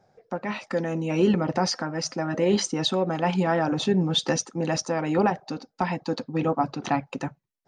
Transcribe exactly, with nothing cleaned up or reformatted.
Seppo Kähkönen ja Ilmar Taska vestlevad Eesti ja Soome lähiajaloo sündmustest, millest ei ole juletud, tahetud või lubatud rääkida.